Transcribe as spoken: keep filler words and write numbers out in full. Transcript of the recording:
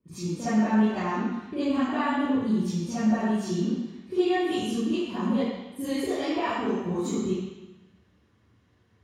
chín trăm ba mươi tám đến tháng ba năm một nghìn chín trăm ba mươi chín, khi đơn vị du kích thắng Nhật dưới sự lãnh đạo của Cố Chủ tịch.